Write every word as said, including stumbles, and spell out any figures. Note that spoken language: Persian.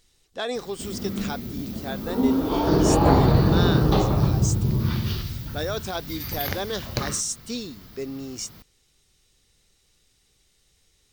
در این خصوص که تبدیل کردن نیستی محض هستی و یا تبدیل کردن هستی به نیست